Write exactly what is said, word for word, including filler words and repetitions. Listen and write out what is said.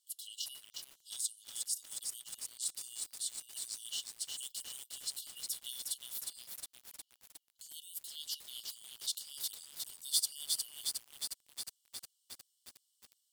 of culture as it relates to individuals, teams, organizations, and communities coming together to be creative culture naturally was confident in this time stories.